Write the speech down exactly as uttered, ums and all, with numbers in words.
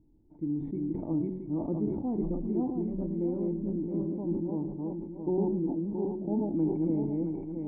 det musik, og, og, og det tror jeg, det er enormt, at lave sådan en form for åben rum, man kan